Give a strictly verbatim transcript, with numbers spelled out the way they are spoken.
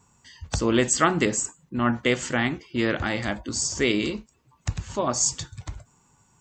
So let's run this. Not def rank. Here I have to say first.